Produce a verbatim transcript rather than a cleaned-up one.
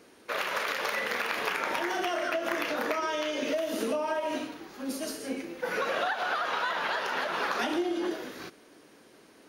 Another method of lying is lie consistent. I mean,